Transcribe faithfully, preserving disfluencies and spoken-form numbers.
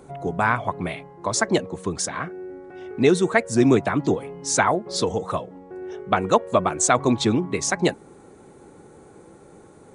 của ba hoặc mẹ có xác nhận của phường xã. Nếu du khách dưới mười tám tuổi, sáu sổ hộ khẩu, bản gốc và bản sao công chứng để xác nhận